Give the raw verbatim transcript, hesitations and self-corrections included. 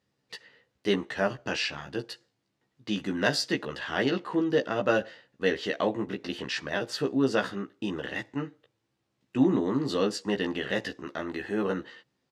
dem Körper schadet, die Gymnastik und Heilkunde aber, welche augenblicklichen Schmerz verursachen, ihn retten? Du nun sollst mir den Geretteten angehören,